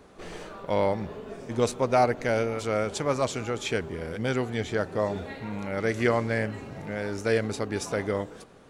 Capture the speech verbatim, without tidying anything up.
o gospodarkę, że trzeba zacząć od siebie. My również jako regiony zdajemy sobie z tego